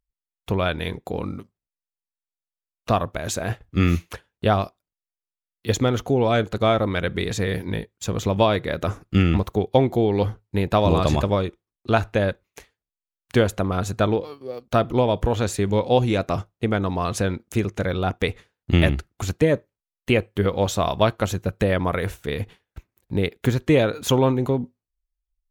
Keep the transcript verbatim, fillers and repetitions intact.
tulee niin kuin tarpeeseen. Mm. Ja jos mä en olisi kuullut ainuttakaan Iron Maiden biisiä, niin se voisi olla vaikeaa, mm. mutta kun on kuullut, niin tavallaan Muutama. sitä voi lähteä työstämään sitä, tai luovaa prosessia voi ohjata nimenomaan sen filterin läpi, mm. että kun sä teet tiettyä osaa, vaikka sitä teemariffiä, niin kyllä sä tiedät, sulla on niinku